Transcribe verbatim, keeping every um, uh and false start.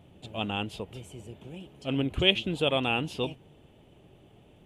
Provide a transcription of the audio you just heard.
unanswered. And when questions are unanswered,